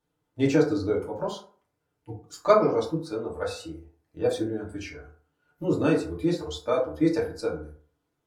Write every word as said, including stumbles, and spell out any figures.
Мне часто задают вопрос, ну, как же растут цены в России? Я все время отвечаю. Ну, знаете, вот есть Росстат, вот есть официальные